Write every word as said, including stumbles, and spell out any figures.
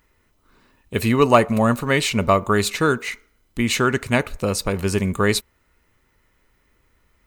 If you would like more information about Grace Church, be sure to connect with us by visiting Grace.